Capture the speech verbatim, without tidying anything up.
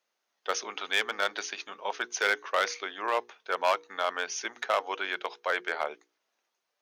Das Unternehmen nannte sich nun offiziell Chrysler Europe, der Markenname Simca wurde jedoch beibehalten.